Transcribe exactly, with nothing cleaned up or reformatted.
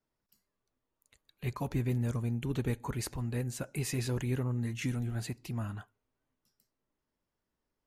Le copie vennero vendute per corrispondenza e si esaurirono nel giro di una settimana.